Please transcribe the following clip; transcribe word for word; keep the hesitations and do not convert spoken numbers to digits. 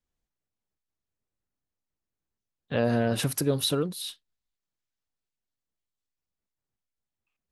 آه شفت جيم اوف ثرونز.